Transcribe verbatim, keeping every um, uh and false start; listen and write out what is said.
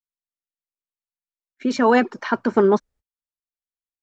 في شوايه بتتحط في النص.